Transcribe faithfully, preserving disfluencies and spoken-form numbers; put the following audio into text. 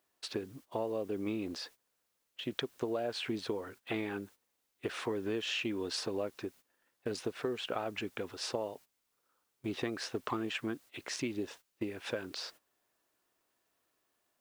all other means. She took the last resort, and, if for this she was selected, as the first object of assault, methinks the punishment exceedeth the offence.